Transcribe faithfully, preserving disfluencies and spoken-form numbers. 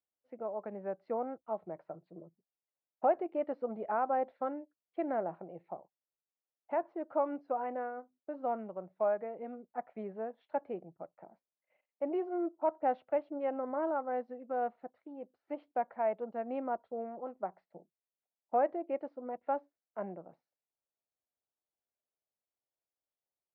Organisationen aufmerksam zu machen. Heute geht es um die Arbeit von Kinderlachen e V Herzlich willkommen zu einer besonderen Folge im Akquise Strategen Podcast. In diesem Podcast sprechen wir normalerweise über Vertrieb, Sichtbarkeit, Unternehmertum und Wachstum. Heute geht es um etwas anderes.